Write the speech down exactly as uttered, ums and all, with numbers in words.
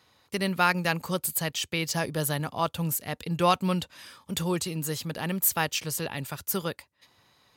der den Wagen dann kurze Zeit später über seine Ortungs-App in Dortmund und holte ihn sich mit einem Zweitschlüssel einfach zurück.